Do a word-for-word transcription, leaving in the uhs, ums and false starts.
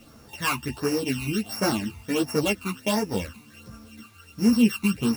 Tap to create a unique sound or select your starboard. Using speakers